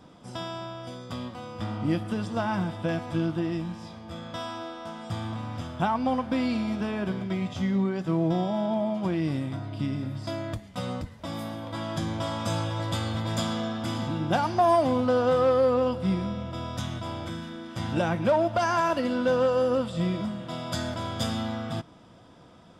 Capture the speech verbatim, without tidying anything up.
If there's life after this, I'm gonna be there to meet you with a warm, wet kiss. And I'm gonna love you like nobody loves you.